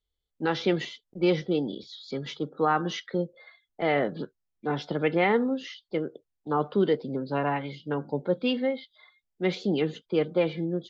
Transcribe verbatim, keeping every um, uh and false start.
nós temos, desde o início, sempre estipulámos que uh, nós trabalhamos, tem, na altura tínhamos horários não compatíveis, mas tínhamos que ter dez minutos